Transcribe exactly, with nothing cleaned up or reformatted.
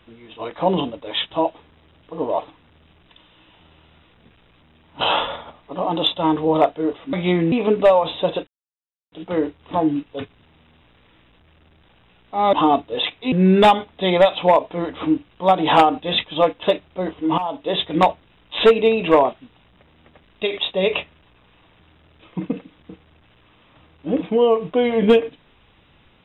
We use icons on the desktop. Bugger off. I don't understand why that boot from you, even though I set it to boot from the hard disk. Numpty, that's why I booted from bloody hard disk, because I clicked boot from hard disk and not C D drive. Dipstick. That's why I booted it.